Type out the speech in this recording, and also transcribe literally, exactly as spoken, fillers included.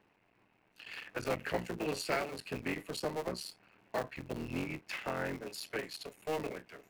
As uncomfortable as silence can be for some of us, our people need time and space to formulate their